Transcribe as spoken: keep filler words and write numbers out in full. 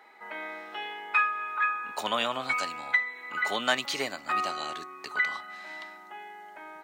この世の中にもこんなに綺麗な涙があるってこと、